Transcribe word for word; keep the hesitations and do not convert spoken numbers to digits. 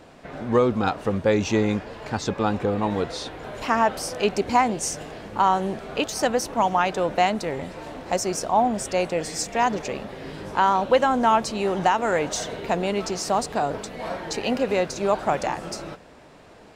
roadmap from Beijing, Casablanca and onwards? Perhaps it depends. Um, each service provider or vendor has its own status strategy. Uh, whether or not you leverage community source code to incubate your product.